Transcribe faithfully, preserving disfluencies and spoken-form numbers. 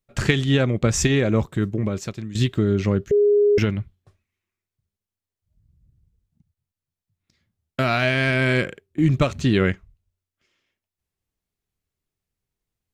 très lié à mon passé, alors que bon, bah, certaines musiques, euh, j'aurais pu jeune. Euh, une partie, ouais.